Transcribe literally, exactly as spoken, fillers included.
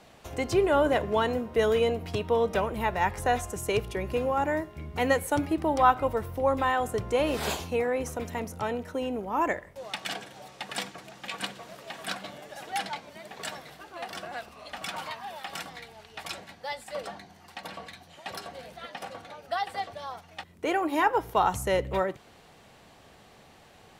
Did you know that one billion people don't have access to safe drinking water? And that some people walk over four miles a day to carry sometimes unclean water? They don't have a faucet or a